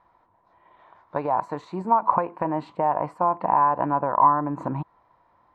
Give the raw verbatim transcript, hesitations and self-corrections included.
But yeah, so she's not quite finished yet. I still have to add another arm and some hands.